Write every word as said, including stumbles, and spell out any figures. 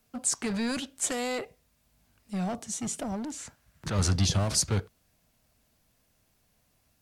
Salz, Gewürze, ja, das ist alles. Also die Schafsböcke